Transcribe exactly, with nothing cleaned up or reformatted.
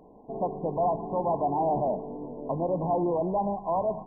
सबसे बड़ा शोभा बनाया है। और मेरे भाइयों, अल्लाह ने औरत